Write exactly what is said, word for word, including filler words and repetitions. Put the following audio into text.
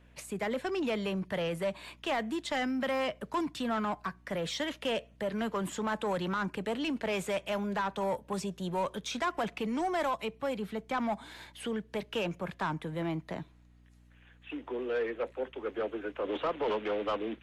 dalle famiglie e alle imprese, che a dicembre continuano a crescere, il che per noi consumatori ma anche per le imprese è un dato positivo. Ci dà qualche numero e poi riflettiamo sul perché è importante, ovviamente? Sì, con il rapporto che abbiamo presentato sabato abbiamo dato un